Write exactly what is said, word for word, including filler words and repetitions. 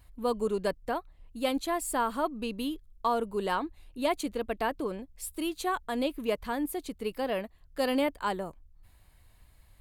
व गुरुदत्त यांच्या साहब बीबी और गुलाम या चित्रपटातून स्त्रीच्या अनेक व्यथांचं चित्रीकरण करण्यात आलं.